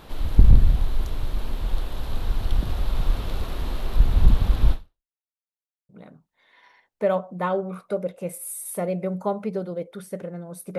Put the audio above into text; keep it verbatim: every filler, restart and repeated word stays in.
Però da urto, perché sarebbe un compito dove tu stai prendendo uno stipendio